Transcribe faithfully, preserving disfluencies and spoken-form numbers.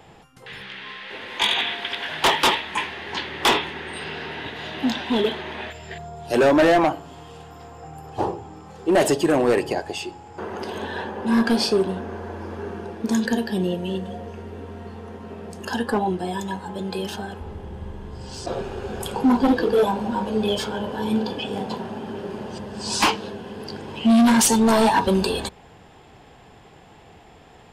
Hello. Hello Maryama. Ina ta kiran wayar ki a kashe. Na kashe ne. Dan karka neme ni. Karka mun bayanin abin da ya faru. Kuma karka gaya mun abin da ya faru bayan tafiya ta. Ni na san nayi abin da ya